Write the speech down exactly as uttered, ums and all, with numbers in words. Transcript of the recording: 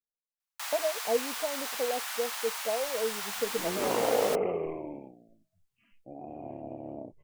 Okay, are you trying to collect just the skull, or are you just taking the head?